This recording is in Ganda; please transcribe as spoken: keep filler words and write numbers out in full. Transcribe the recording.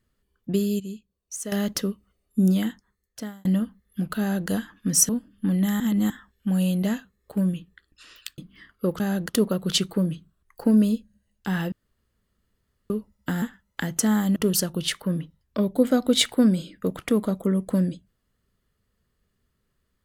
bbiri, ssatu, nnya, ttaano, mukaaga, musanvu, munaana, mwenda, kkumi. Okutuuka ku kikumi. Kkumi, abiri, ataano okutuusa ku kikumi. Okuva ku kikumi okutuuka ku lukumi.